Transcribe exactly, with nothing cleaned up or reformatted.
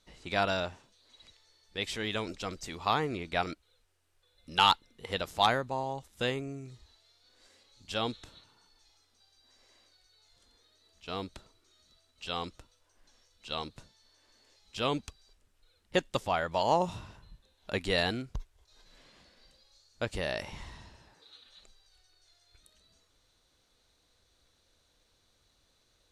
you gotta make sure you don't jump too high, and you gotta not hit a fireball thing. Jump. Jump. Jump. Jump. Jump. Hit the fireball. Again. Okay.